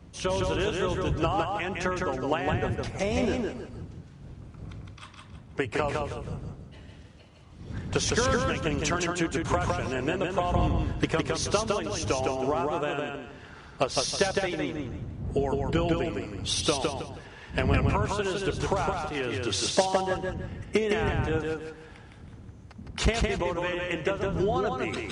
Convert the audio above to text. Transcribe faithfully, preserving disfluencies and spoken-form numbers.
shows that Israel did not enter the land of Canaan because of it. Discouragement can turn into depression, and then the problem becomes a stumbling stone rather than a stepping or building stone. And when a person is depressed, he is despondent, inactive, can't be motivated, and doesn't want to be.